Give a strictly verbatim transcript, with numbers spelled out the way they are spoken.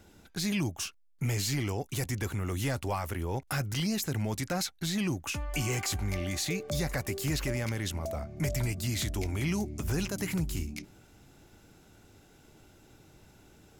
Zilux. Με ζήλο για την τεχνολογία του αύριο, αντλίες θερμότητας Zilux. Η έξυπνη λύση για κατοικίες και διαμερίσματα. Με την εγγύηση του ομίλου Δέλτα Τεχνική.